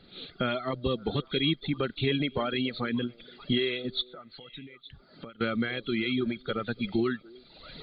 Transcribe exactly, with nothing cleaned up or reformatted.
अब बहुत करीब थी बट खेल नहीं पा रही है फाइनल। ये इट्स अनफॉर्चुनेट, पर मैं तो यही उम्मीद कर रहा था कि गोल्ड